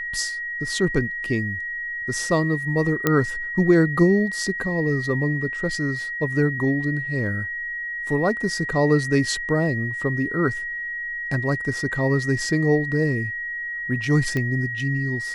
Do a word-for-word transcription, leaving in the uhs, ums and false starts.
Apes, the Serpent King, the son of Mother Earth, who wear gold cicalas among the tresses of their golden hair. For like the cicalas they sprang from the earth, and like the cicalas they sing all day, rejoicing in the genial